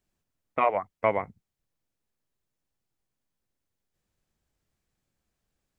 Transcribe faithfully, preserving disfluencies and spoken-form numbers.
طبعا طبعا.